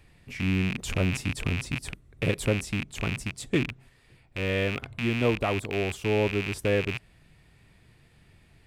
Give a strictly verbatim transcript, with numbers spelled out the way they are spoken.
June twenty twenty-two. Um, you no doubt all saw the disturbing